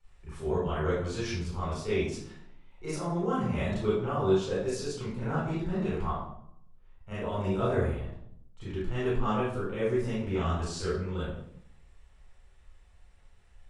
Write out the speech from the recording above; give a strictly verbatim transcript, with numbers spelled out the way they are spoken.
Before my requisitions upon the states is on the one hand to acknowledge that this system cannot be depended upon, and on the other hand to depend upon it for everything beyond a certain limit.